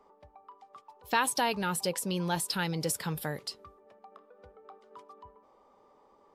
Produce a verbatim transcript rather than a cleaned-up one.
Fast diagnostics mean less time and discomfort.